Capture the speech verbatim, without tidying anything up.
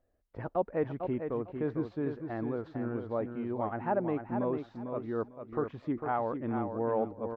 to help educate both businesses and listeners like you on how to make the most of your purchasing power in the world of